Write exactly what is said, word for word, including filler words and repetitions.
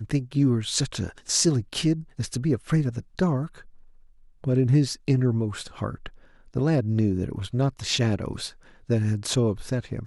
and think you are such a silly kid as to be afraid of the dark." But in his innermost heart the lad knew that it was not the shadows that had so upset him,